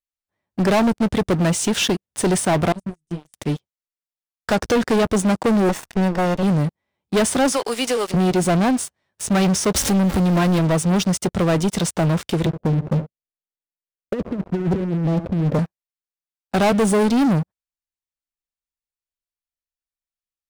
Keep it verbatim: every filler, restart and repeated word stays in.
грамотно преподносивший целесообразность действий. Как только я познакомилась с книгой Ирины, я сразу увидела в ней резонанс с моим собственным пониманием возможности проводить расстановки в рисунке. Это своевременная книга. Рада за Ирину.